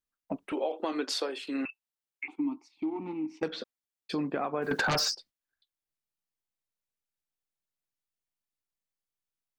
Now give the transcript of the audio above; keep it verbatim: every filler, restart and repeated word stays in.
ob du auch mal mit solchen Affirmationen, Selbstaffirmationen gearbeitet hast.